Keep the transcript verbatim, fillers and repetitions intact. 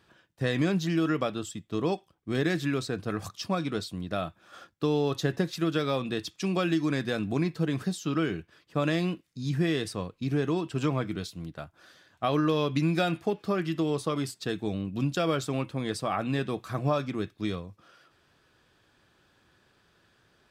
대면 진료를 받을 수 있도록 외래진료센터를 확충하기로 했습니다. 또 재택치료자 가운데 집중관리군에 대한 모니터링 횟수를 현행 이 회에서 일 회로 조정하기로 했습니다. 아울러 민간 포털 지도 서비스 제공, 문자 발송을 통해서 안내도 강화하기로 했고요.